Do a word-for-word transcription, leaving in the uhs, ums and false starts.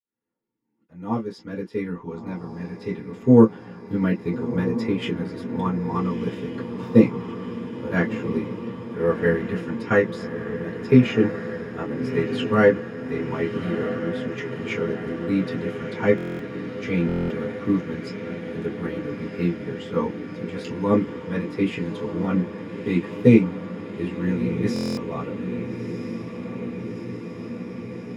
A novice meditator who has never meditated before, we might think of meditation as this one monolithic thing, but actually there are very different types of meditation, um, and as they describe, they might lead, or research can show that they lead to different types of change or improvements in the brain or behavior. So to just lump meditation into one big thing is really missing a lot of it.